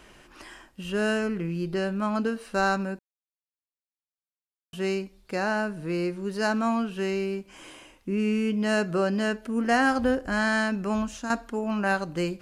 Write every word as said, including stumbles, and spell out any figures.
Je lui demande, femme, qu'avez-vous à manger? Une bonne poularde, un bon chapon lardé,